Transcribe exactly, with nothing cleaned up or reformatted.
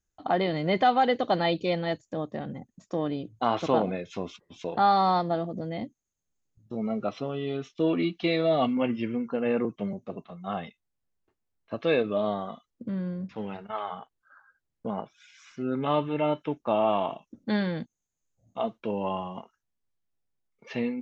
あれよね、ネタバレとかない系のやつってことよね、ストーリあ、ーとか。そうね、そうそうそう。ああ、なるほどね。そう、なんかそういうストーリー系はあんまり自分からやろうと思ったことはない。例えば、うん、そうやな、まあ、スマブラとか、うん、あとは、戦